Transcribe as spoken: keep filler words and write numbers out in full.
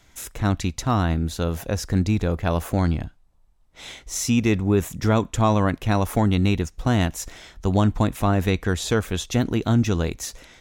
County Times of Escondido, California. Seeded with drought-tolerant California native plants, the one point five acre surface gently undulates,